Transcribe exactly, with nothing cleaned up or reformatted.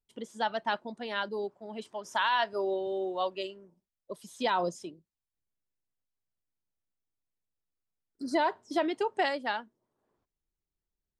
precisava estar acompanhado com o responsável ou alguém oficial, assim. Já, já meteu o pé, já.